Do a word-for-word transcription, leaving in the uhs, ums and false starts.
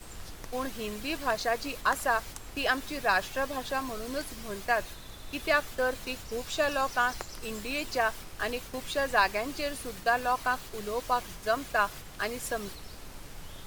पूण हिंदी भाशा जी आसा ती आमची राष्ट्रभाषा म्हणूनच म्हणटात कित्याक तर ती खुबश्या लोकांक इंडियेच्या आनी खुबश्या जाग्यांचेर सुद्दां लोकांक उलोवपाक जमता आनी सम